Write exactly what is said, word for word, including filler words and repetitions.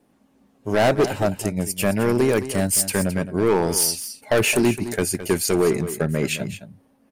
Rabbit hunting is generally against tournament rules, partially because it gives away information.